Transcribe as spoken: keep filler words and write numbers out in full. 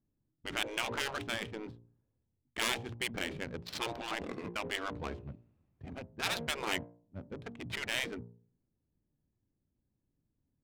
We've had no conversations. Guys, just be patient. At some point, there'll be a replacement. Damn it. That has been like, that took you two days and